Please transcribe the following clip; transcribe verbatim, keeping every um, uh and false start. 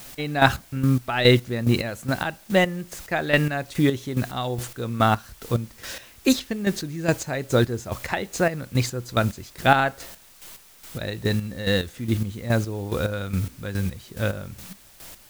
Weihnachten, bald werden die ersten Adventskalendertürchen aufgemacht und ich finde, zu dieser Zeit sollte es auch kalt sein und nicht so zwanzig Grad, weil dann äh, fühle ich mich eher so, ähm, weiß ich nicht, äh,